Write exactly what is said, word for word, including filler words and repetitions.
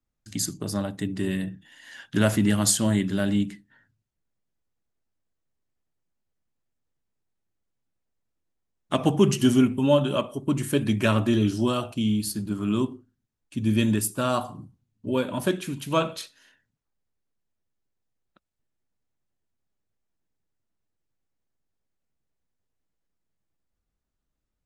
qui se passe dans la tête des, de la fédération et de la ligue. À propos du développement, de- à propos du fait de garder les joueurs qui se développent, qui deviennent des stars. Ouais, en fait, tu, tu vois, tu-